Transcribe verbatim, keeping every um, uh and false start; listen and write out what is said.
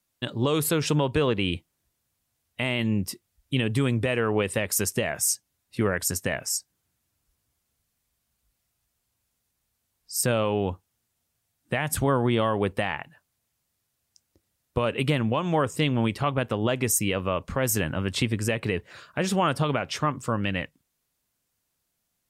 low social mobility and, you know, doing better with excess deaths, fewer excess deaths. So that's where we are with that. But again, one more thing when we talk about the legacy of a president, of a chief executive, I just want to talk about Trump for a minute.